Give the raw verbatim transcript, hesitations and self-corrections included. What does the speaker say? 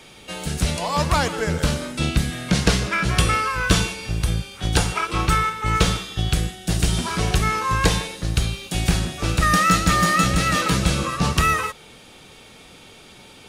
All right, baby.